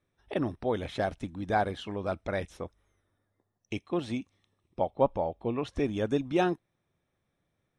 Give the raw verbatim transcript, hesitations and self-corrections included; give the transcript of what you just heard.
e non puoi lasciarti guidare solo dal prezzo. E così, poco a poco, l'Osteria del Bianco